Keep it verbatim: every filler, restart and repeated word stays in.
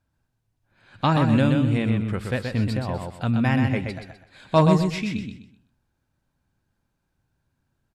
I have known him profess himself a man-hater, while his chief